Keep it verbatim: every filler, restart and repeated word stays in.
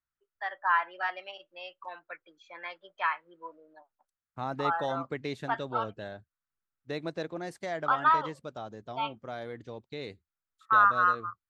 सरकारी वाले में इतने कंपटीशन है कि क्या ही बोलूं मैं। हाँ देख, और कंपटीशन तो पता बहुत है। देख मैं तेरे को ना इसके और ना एडवांटेजेस बता देता हूँ लाइक प्राइवेट जॉब के। क्या हाँ हाँ पता। हाँ